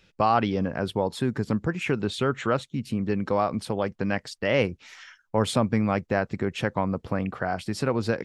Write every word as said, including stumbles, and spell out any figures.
body in it as well too, because I'm pretty sure the search rescue team didn't go out until like the next day or something like that to go check on the plane crash. They said it was